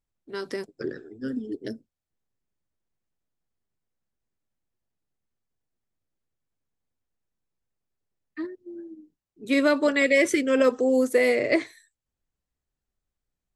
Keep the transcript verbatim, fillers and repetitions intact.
No tengo la menor idea. Ah, yo iba a poner ese y no lo puse.